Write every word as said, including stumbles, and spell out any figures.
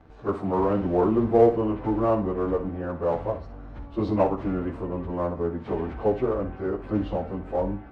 They're from around the world involved in the programme that are living here in Belfast. So it's an opportunity for them to learn about each other's culture and to do something fun.